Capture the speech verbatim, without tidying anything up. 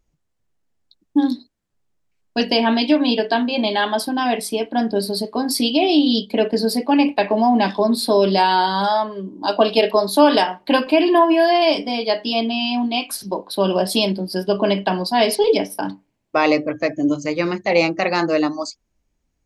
Mm. Pues déjame, yo miro también en Amazon a ver si de pronto eso se consigue y creo que eso se conecta como a una consola, mm, a cualquier consola. Creo que el novio de, de ella tiene un Xbox o algo así, entonces lo conectamos a eso y ya está. Vale, perfecto. Entonces yo me estaría encargando de la música.